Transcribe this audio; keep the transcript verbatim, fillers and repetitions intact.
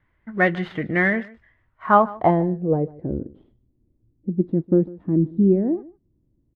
registered nurse, health and life coach. If it's your first time here,